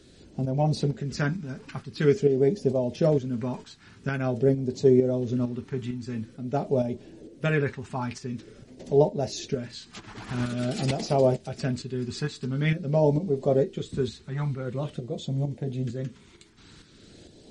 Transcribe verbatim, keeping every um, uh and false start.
And then once I'm content that after two or three weeks they've all chosen a box, then I'll bring the two-year-olds and older pigeons in. And that way, very little fighting, a lot less stress. Uh, and that's how I, I tend to do the system. I mean, at the moment we've got it just as a young bird lot. I've got some young pigeons in.